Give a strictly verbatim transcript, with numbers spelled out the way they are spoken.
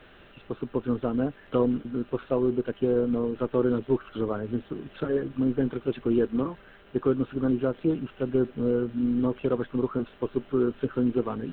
w sposób powiązane, to powstałyby takie no, zatory na dwóch skrzyżowaniach, więc trzeba moim zdaniem traktować jako jedno, jako jedną sygnalizację i wtedy no, kierować tym ruchem w sposób synchronizowany.